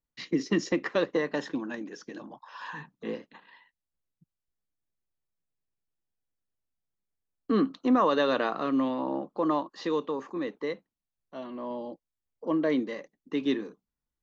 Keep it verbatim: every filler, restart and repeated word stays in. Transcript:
全然輝かしくもないんですけども。えーうん、今はだから、あの、この仕事を含めて、あの、オンラインでできる